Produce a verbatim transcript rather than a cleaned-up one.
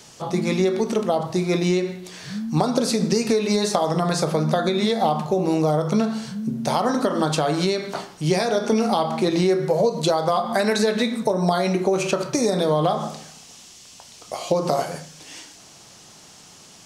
प्राप्ति के लिए, पुत्र प्राप्ति के लिए, मंत्र सिद्धि के लिए, साधना में सफलता के लिए आपको मूंगा रत्न धारण करना चाहिए। यह रत्न आपके लिए बहुत ज़्यादा एनर्जेटिक और माइंड को शक्ति देने वाला होता है।